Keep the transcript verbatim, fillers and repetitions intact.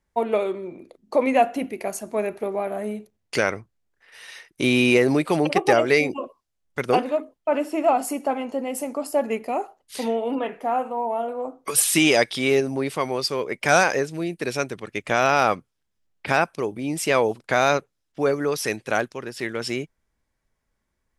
O lo- comida típica se puede probar ahí. Claro. Y es muy común que Algo te hablen, parecido, perdón. algo parecido así también tenéis en Costa Rica, como un mercado o algo. Sí, aquí es muy famoso. eh, Cada, es muy interesante porque cada, cada provincia o cada pueblo central, por decirlo así,